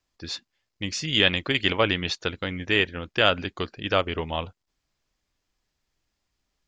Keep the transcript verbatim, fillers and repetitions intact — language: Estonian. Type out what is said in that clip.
ning siiani kõigil valimistel kandideerinud teadlikult Ida-Virumaal.